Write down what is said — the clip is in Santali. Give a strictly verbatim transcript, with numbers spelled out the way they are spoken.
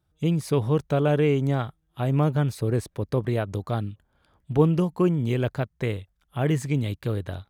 ᱤᱧ ᱥᱚᱦᱚᱨ ᱛᱟᱞᱟᱨᱮ ᱤᱧᱟᱹᱜ ᱟᱭᱢᱟᱜᱟᱱ ᱥᱚᱨᱮᱥ ᱯᱚᱛᱚᱵ ᱨᱮᱭᱟᱜ ᱫᱳᱠᱟᱱ ᱵᱚᱱᱫᱚ ᱠᱚᱧ ᱧᱮᱞ ᱟᱠᱟᱫᱛᱮ ᱟᱹᱲᱤᱥ ᱜᱤᱧ ᱟᱹᱭᱠᱟᱹᱣ ᱮᱫᱟ ᱾